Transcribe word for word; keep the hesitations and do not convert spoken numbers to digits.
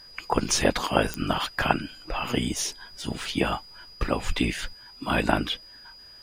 Konzertreisen nach Cannes, Paris, Sofia, Plovdiv, Mailand